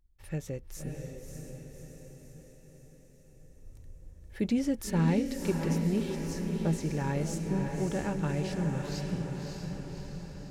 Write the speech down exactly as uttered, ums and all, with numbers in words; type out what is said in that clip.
versetzen. Für diese Zeit gibt es nichts, was sie leisten oder erreichen mussten.